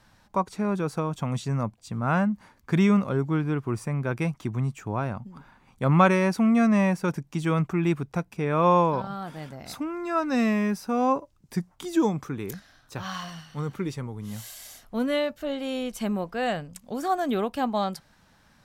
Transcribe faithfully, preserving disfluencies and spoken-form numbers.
꽉 채워져서 정신은 없지만 그리운 얼굴들 볼 생각에 기분이 좋아요. 음. 연말에 송년회에서 듣기 좋은 플리 부탁해요. 아, 네네. 송년회에서 듣기 좋은 플리. 자, 아... 오늘 플리 제목은요? 오늘 플리 제목은 우선은 이렇게 한번